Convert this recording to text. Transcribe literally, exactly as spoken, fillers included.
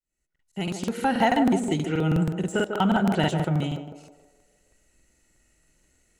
Thank you for having me, Sigrun. It's an honor and pleasure for me.